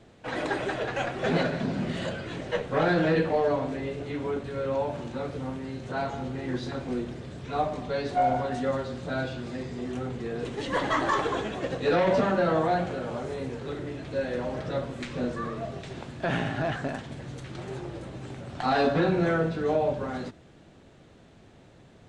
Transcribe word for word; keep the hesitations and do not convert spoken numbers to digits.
Brian made a call on me. He would do it all from dunking on me, tackling me, or simply knocking baseball one hundred yards in fashion and making me run get it. It all turned out all right, though. I mean, look at me today, all tougher because of it. I've been there through all of Brian's